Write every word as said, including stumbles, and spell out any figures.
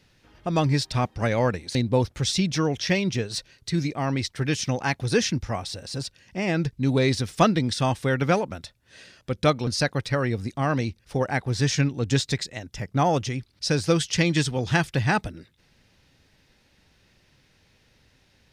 Among his top priorities in both procedural changes to the Army's traditional acquisition processes and new ways of funding software development. But Douglas, Secretary of the Army for Acquisition, Logistics, and Technology, says those changes will have to happen.